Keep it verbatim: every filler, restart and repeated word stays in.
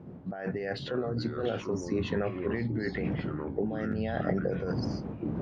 by the Astrological Association of Great Britain, Romania and others.